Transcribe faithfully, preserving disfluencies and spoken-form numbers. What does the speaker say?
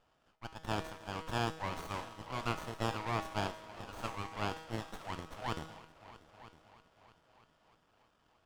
with the Jacksonville Jaguars, so you will not see Danny Ross back in the silver and black in twenty twenty.